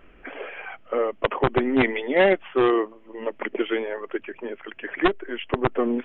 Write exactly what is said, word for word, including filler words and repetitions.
подходы не меняются на протяжении вот этих нескольких лет, и чтобы там не